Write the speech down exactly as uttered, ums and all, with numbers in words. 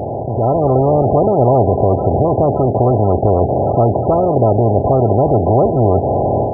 John and Leanne Fleming and all the folks at Hilltop Collision Repair are excited about being a part of another great year